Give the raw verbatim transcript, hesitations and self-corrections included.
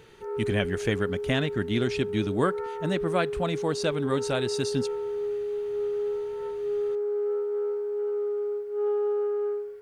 You can have your favorite mechanic or dealership do the work, and they provide twenty-four seven roadside assistance.